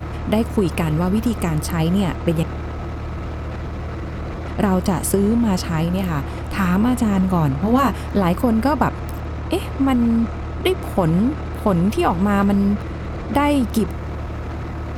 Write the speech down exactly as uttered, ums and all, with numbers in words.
ได้คุยกันว่าวิธีการใช้เนี่ยเป็นยังไงเราจะซื้อมาใช้เนี่ยค่ะถามอาจารย์ก่อนเพราะว่าหลายคนก็แบบเอ๊ะมันได้ผลผลที่ออกมามันได้กี่